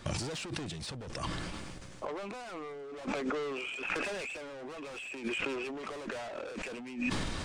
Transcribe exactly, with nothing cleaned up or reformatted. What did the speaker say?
Zeszły tydzień, sobota. Oglądałem, dlatego specjalnie chciałem oglądać, że mój kolega termin